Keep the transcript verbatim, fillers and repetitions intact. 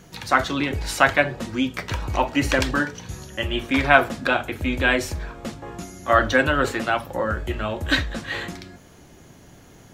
It's actually the second week of December, and if you have got if you guys are generous enough, or you know